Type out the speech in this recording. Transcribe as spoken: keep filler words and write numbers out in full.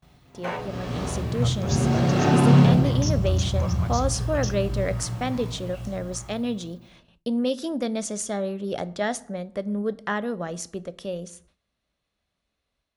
of human institutions is that any innovation calls for a greater expenditure of nervous energy in making the necessary readjustment than would otherwise be the case.